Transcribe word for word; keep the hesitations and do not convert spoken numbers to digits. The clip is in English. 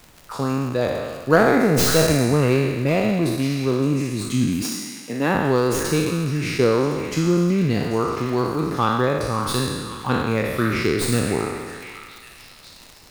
claimed that rather than stepping away, Manning was being relieved of his duties, and that was taking his show to a new network to work with Conrad Thompson on Ad Free Shows Network.